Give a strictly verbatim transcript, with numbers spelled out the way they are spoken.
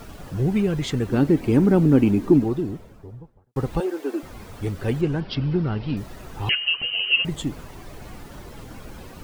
Movie ஆடிஷனுக்காக camera முன்னாடி நிற்கும் போது ரொம்ப படப்படப்பா இருந்தது. என் கையெல்லாம் சில்லுன்னு ஆகி